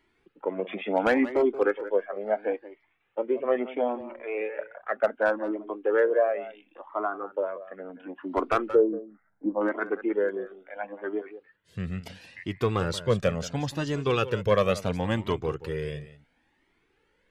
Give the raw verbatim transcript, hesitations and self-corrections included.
con muchísimo mérito, y por eso pues a mí me hace tantísima ilusión eh, acartearme allí en Pontevedra, y ojalá no pueda tener un triunfo importante y, y poder repetir el, el año que viene. Uh-huh. Y Tomás, cuéntanos, ¿cómo está yendo la temporada hasta el momento? Porque